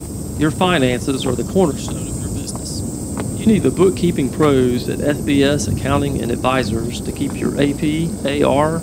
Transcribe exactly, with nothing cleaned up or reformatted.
Your finances are the cornerstone of your business. You need the bookkeeping pros at S B S Accounting and Advisors to keep your A P, A R,